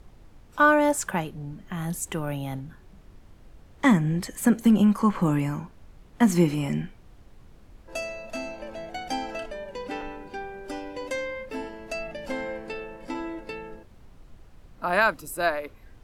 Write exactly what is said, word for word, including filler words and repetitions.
R S Creighton as Dorian. And something incorporeal as Vivian. I have to say,